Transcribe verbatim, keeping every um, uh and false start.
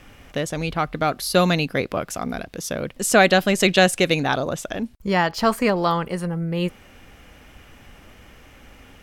this, and we talked about so many great books on that episode. So I definitely suggest giving that a listen. Yeah, Chelsea Alone is an amazing